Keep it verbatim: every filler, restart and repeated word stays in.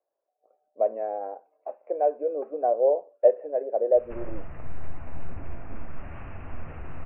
Baina azken aldion urdunago heltzen ari garela dirudi.